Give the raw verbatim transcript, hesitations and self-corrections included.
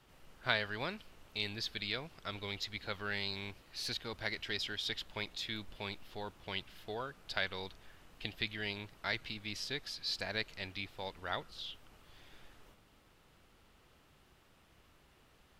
Hi everyone, in this video I'm going to be covering Cisco Packet Tracer six point two point four point four titled Configuring I P v six Static and Default Routes.